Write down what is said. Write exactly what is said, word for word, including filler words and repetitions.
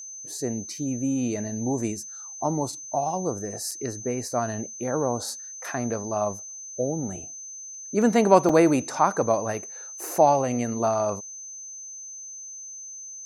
in T V and in movies, almost all of this is based on an eros kind of love only. Even think about the way we talk about like falling in love.